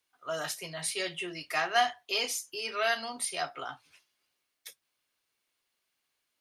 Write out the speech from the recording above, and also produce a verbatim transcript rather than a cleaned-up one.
La destinació adjudicada és irrenunciable.